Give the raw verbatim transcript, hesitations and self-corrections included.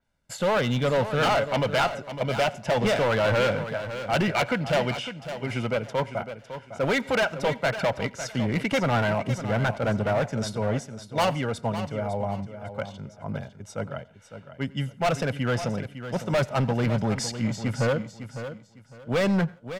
story, and you got all through. No, I'm about to, I'm about to tell the yeah. story I heard. I did. I couldn't tell which which was about to talk about. So we've put out the talkback topics for you. If you keep an eye on our Instagram, matt dot ends with alex in the stories, love you responding to our um our questions on there. It's so great. It's so great. We, you might have seen a few recently. What's the most unbelievable excuse you've heard? When